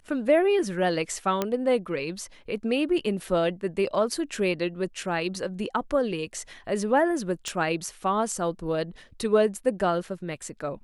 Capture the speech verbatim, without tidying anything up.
From various relics found in their graves, it may be inferred that they also traded with tribes of the upper lakes as well as with tribes far southward towards the Gulf of Mexico.